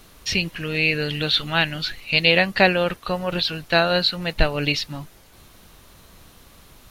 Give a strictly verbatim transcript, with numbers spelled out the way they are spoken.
todos incluidos los humanos generan calor como resultado de su metabolismo.